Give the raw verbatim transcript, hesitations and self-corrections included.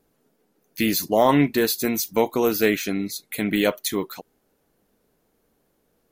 These long-distance vocalizations can be up to a kilometer.